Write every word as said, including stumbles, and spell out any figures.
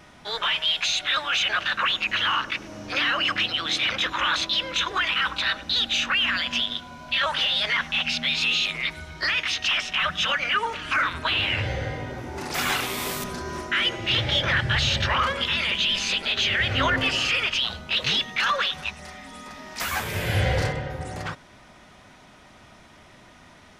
or by the explosion of the Great Clock. Now you can use them to cross into and out of each reality. Okay, enough exposition. Let's test out your new firmware. I'm picking up a strong energy signature in your vicinity. Hey, keep going.